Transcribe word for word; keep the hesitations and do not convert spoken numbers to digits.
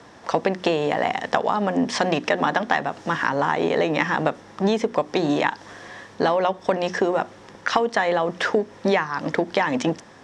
เขาเป็นเกย์แหละแต่ว่ามันสนิทกันมาตั้งแต่แบบมหาลัยอะไรเงี้ยค่ะแบบยี่สิบกว่าปีอะแล้วแล้วคนนี้คือแบบเข้าใจเราทุกอย่างทุกอย่างจริง